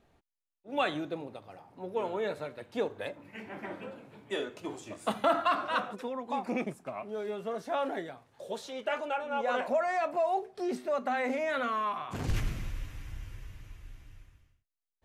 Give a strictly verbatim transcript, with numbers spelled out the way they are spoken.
うまい言うてもうたから、もうこれオンエアされたら来よるで。いやいや来てほしいです。登録行くんですか？いやいやそれはしゃあないやん。腰痛くなるなこれ。いやこれやっぱ大きい人は大変やな。